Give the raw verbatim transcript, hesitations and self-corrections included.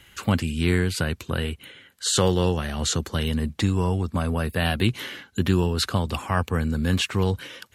twenty years. I play solo. I also play in a duo with my wife, Abby. The duo is called The Harper and the Minstrel.